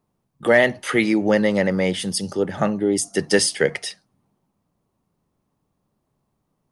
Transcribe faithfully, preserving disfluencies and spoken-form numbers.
Grand Prix winning animations include Hungary's "The District".